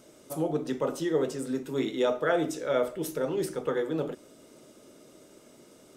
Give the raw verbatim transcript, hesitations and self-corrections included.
Смогут депортировать из Литвы и отправить в ту страну, из которой вы, например,